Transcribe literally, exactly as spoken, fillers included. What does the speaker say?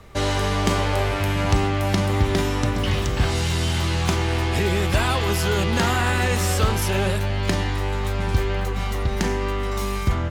Hey, that was a nice sunset.